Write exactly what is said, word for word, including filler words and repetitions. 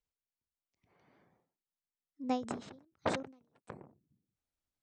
найди фильм журналист.